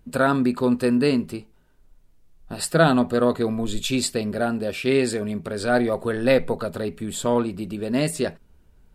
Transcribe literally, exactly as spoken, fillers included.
entrambi contendenti. È strano però che un musicista in grande ascesa e un impresario a quell'epoca tra i più solidi di Venezia